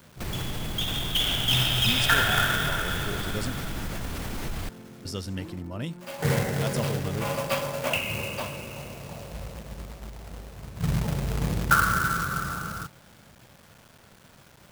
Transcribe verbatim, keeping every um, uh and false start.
It doesn't. This doesn't make any money. That's a whole nother.